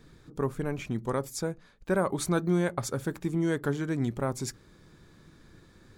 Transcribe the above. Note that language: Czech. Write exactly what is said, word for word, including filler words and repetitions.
pro finanční poradce, která usnadňuje a zefektivňuje každodenní práci.